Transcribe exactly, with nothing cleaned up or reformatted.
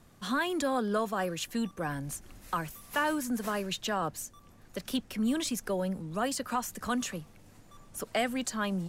Behind all Love Irish food brands are thousands of Irish jobs that keep communities going right across the country. So every time